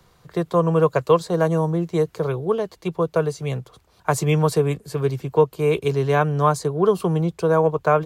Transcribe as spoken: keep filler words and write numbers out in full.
decreto número catorce del año dos mil diez que regula este tipo de establecimientos. Asimismo, se, se verificó que el E L E A M no asegura un suministro de agua potable